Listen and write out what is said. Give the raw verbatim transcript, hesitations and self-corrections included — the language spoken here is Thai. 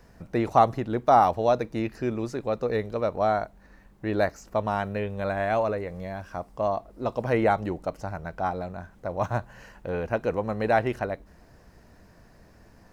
ตีความผิดหรือเปล่าเพราะว่าตะกี้คือรู้สึกว่าตัวเองก็แบบว่ารีแลกซ์ประมาณนึงแล้วอะไรอย่างเงี้ยครับก็เราก็พยายามอยู่กับสถานการณ์แล้วนะแต่ว่าเออถ้าเกิดว่ามันไม่ได้ที่คาแรค